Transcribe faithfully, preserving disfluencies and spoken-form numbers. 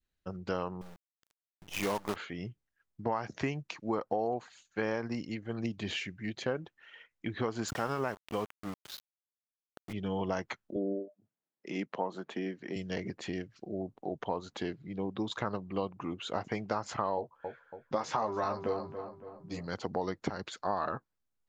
and um, geography, but I think we're all fairly evenly distributed because it's kind of like blood groups, you know, like O, A positive, A negative, O, O positive, you know, those kind of blood groups. I think that's how that's how random the metabolic types are.